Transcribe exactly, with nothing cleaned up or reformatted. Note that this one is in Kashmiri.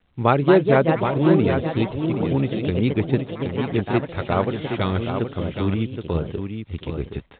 واریاہ زیادٕ خوٗن یا سۭتۍ خوٗنٕچ کمی گٔژھِتھ ییٚمہِ سۭتۍ تھکاوٹ، شانش تہٕ کمزوری پٲدٕ ہیٚکہِ گٔژھِتھ۔